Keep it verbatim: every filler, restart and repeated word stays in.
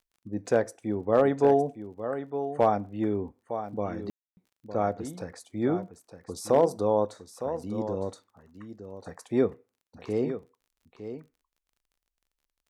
the text view variable, text view variable find view find by view, by type is text view with source dot id dot id dot text view. Okay, okay.